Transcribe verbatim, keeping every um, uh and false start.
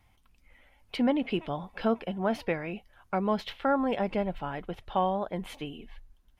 To many people, Coke and Westbury are most firmly identified with Paul and Steve.